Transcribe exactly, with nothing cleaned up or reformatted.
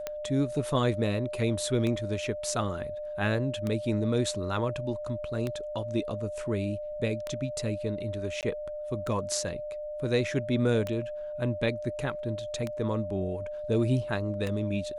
Two of the five men came swimming to the ship's side, and, making the most lamentable complaint of the other three, begged to be taken into the ship, for God's sake, for they should be murdered, and begged the captain to take them on board, though he hanged them immediately.